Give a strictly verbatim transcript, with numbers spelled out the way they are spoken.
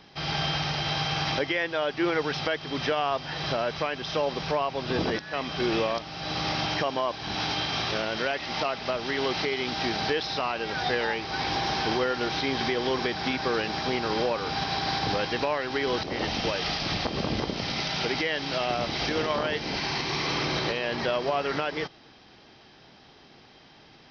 Again, uh, doing a respectable job, uh, trying to solve the problems as they come to uh, come up. Uh, they're actually talking about relocating to this side of the ferry to where there seems to be a little bit deeper and cleaner water. But they've already relocated twice. But again, uh, doing all right. And uh, while they're not hitting